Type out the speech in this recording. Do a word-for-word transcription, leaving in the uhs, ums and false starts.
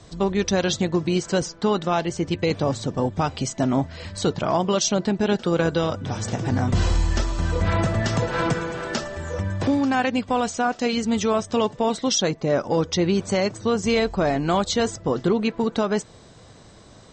Zbog jučerašnjeg ubistva sto dvadeset pet osoba u Pakistanu. Sutra oblačno, temperatura do dva stepena. U narednih pola sata između ostalog poslušajte očevice eksplozije koja je noćas po drugi put ove